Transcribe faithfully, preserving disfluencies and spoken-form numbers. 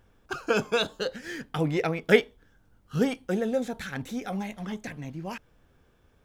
เอางี้เอางี้เฮ้ยเฮ้ยเอ้ยแล้วเรื่องสถานที่เอาไงเอาไงจัดไหนดีวะ